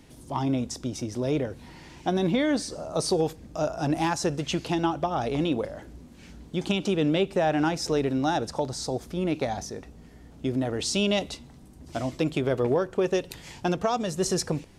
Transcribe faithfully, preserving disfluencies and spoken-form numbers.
finite species later. And then here's a sulf uh, an acid that you cannot buy anywhere. You can't even make that and isolate it in lab. It's called a sulfenic acid. You've never seen it. I don't think you've ever worked with it. And the problem is this is com